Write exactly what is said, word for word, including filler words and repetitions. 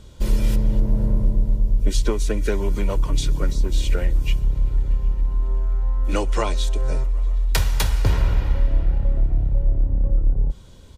You still think there will be no consequences, Strange? No price to pay.